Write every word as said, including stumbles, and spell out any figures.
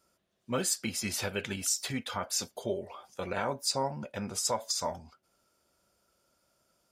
Most species have at least two types of call, the loud song and the soft song.